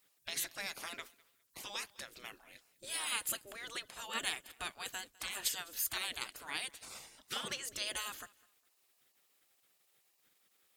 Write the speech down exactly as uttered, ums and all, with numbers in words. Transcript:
basically a kind of collective memory. Yeah, it's like weirdly poetic, but with a dash of Skynet, right? All these data for